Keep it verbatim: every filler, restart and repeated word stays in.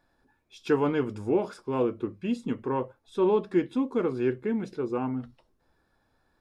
що вони вдвох склали ту пісню про солодкий цукор з гіркими сльозами.